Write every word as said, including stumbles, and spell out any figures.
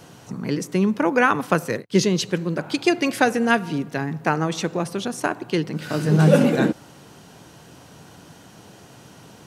Eles têm um programa a fazer. Que a gente pergunta, o que, que eu tenho que fazer na vida? Tá, na Osteoclasto já sabe o que ele tem que fazer na vida.